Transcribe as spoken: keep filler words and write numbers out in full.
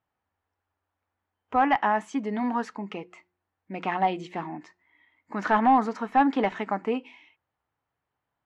Paul a ainsi de nombreuses conquêtes, mais Carla est différente. Contrairement aux autres femmes qu'il a fréquentées,